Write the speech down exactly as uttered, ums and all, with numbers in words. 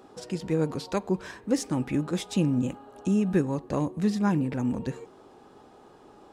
Z Białegostoku wystąpił gościnnie i było to wyzwanie dla młodych